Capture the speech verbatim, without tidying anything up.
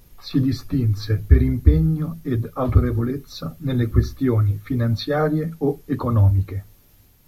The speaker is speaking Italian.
Si distinse per impegno ed autorevolezza nelle questioni finanziarie o economiche.